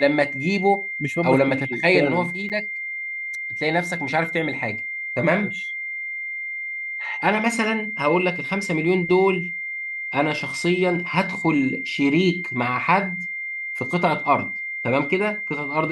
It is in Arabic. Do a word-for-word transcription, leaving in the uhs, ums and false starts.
لما تجيبه مش او لما منطقي تتخيل ان هو فعلا. في ايدك هتلاقي نفسك مش عارف تعمل حاجه. تمام. ماشي. انا مثلا هقول لك الخمسة مليون دول، انا شخصيا هدخل شريك مع حد في قطعه ارض. تمام كده، قطعه ارض